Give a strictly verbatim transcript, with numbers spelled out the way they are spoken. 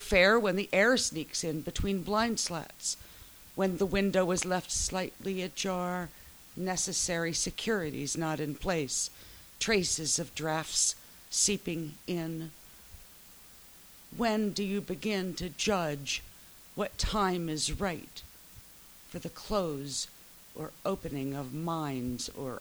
fair when the air sneaks in between blind slats, when the window is left slightly ajar, necessary securities not in place, traces of drafts seeping in. When do you begin to judge what time is right for the close or opening of minds or